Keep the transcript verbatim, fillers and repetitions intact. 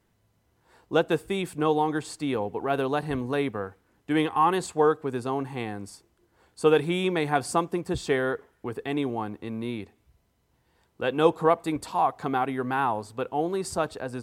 Let the thief no longer steal, but rather let him labor, doing honest work with his own hands, so that he may have something to share with anyone in need. Let no corrupting talk come out of your mouths, but only such as is